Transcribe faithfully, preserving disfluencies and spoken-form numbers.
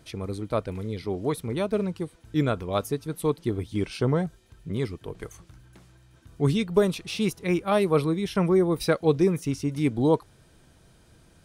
кращими результатами, ніж у восьмиядерників, і на двадцять відсотків гіршими, ніж у топів. У Geekbench шість ей ай важливішим виявився один сі сі ді блок